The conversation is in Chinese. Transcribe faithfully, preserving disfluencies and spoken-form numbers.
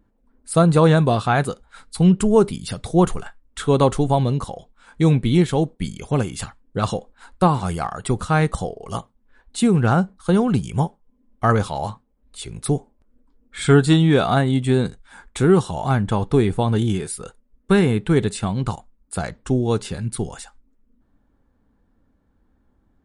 三角眼把孩子从桌底下拖出来，扯到厨房门口，用匕首比划了一下，然后大眼就开口了，竟然很有礼貌：“二位好啊，请坐。”史金月、安一军只好按照对方的意思，背对着墙道在桌前坐下。